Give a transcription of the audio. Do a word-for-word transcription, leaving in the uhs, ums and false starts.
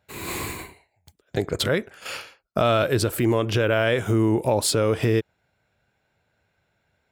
I think that's right, uh, is a female Jedi who also hid